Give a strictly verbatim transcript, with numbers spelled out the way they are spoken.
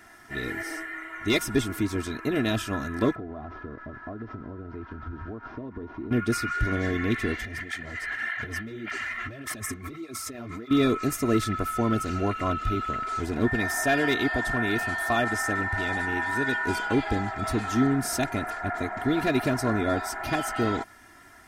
is. The exhibition features an international and local roster of artists and organizations whose work celebrates the interdisciplinary nature of transmission arts and is made manifesting video, sound, radio, installation, performance, and work on paper. There's an opening Saturday, April twenty-eighth from five to seven p.m. and the exhibit is open until June second at the Greene County Council on the Arts, Catskill